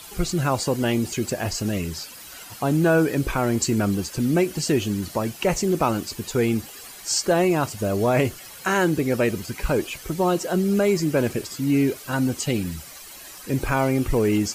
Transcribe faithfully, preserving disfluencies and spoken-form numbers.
person household names through to S M Es. I know empowering team members to make decisions by getting the balance between staying out of their way and being available to coach provides amazing benefits to you and the team. Empowering employees